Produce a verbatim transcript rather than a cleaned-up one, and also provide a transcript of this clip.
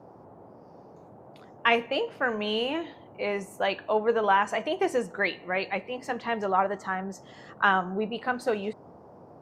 I think for me is like over the last, I think this is great, right? I think sometimes a lot of the times um, we become so used